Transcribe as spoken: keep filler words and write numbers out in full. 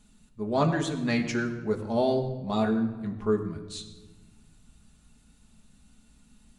The wonders of nature with all modern improvements.